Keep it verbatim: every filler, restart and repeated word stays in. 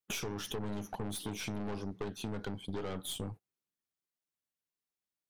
что, что мы ни в коем случае не можем пойти на конфедерацию.